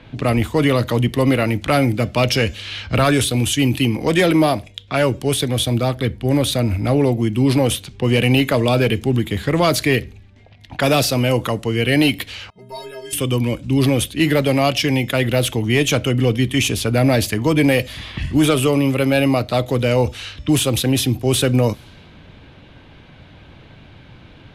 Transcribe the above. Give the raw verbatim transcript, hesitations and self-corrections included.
upravnih odjela kao diplomirani pravnik, dapače radio sam u svim tim odjelima, a evo posebno sam dakle ponosan na ulogu i dužnost povjerenika Vlade Republike Hrvatske, kada sam evo kao povjerenik obavljao istodobno dužnost i gradonačelnika i gradskog vijeća. To je bilo dvije tisuće sedamnaeste. godine u izazovnim vremenima, tako da evo tu sam se mislim posebno